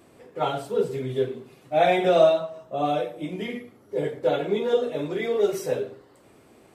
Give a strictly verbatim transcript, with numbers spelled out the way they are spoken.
transverse division. And uh, uh, in the uh, terminal embryonal cell,